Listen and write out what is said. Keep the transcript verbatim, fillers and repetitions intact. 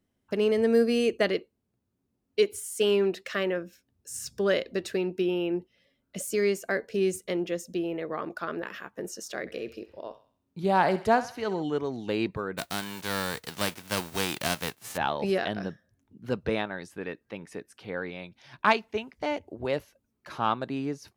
happening in the movie that it it seemed kind of split between being a serious art piece and just being a rom-com that happens to star gay people. Yeah, it does feel a little labored under like the weight of itself yeah. and the the banners that it thinks it's carrying. I think that with comedies